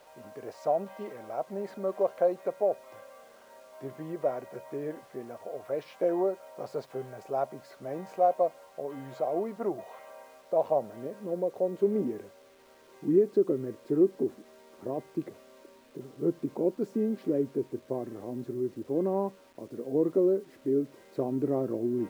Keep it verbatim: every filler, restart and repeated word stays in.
interessante Erlebnismöglichkeiten geboten. Dabei werdet ihr vielleicht auch feststellen, dass es für ein lebendiges Gemeinsleben auch uns alle braucht. Da kann man nicht nur konsumieren. Und jetzt gehen wir zurück auf Krattigen. Der heutige Gottesdienst leitet der Pfarrer Hans-Rudi von an, an der Orgel spielt Sandra Rolli.